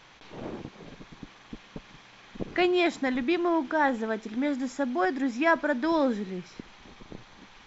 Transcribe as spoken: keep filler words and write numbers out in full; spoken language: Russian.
конечно любимый указыватель между собой друзья продолжились